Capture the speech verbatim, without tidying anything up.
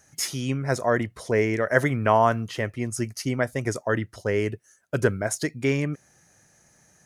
team has already played, or every non-Champions League team, I think, has already played a domestic game.